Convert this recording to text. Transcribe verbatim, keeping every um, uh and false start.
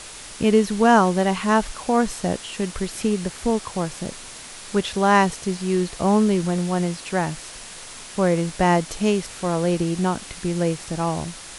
It is well that a half corset should precede the full corset, which last is used only when one is dressed, for it is bad taste for a lady not to be laced at all.